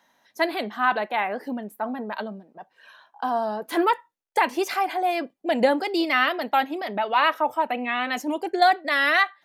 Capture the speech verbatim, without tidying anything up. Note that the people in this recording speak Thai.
ฉันเห็นภาพแล้วแกก็คือมันต้องเป็นแบบอารมณ์เหมือนแบบเอ่อฉันว่าจัดที่ชายทะเลเหมือนเดิมก็ดีนะเหมือนตอนที่เหมือนแบบว่าเขาขอแต่งงานน่ะฉันว่าก็เลิศนะ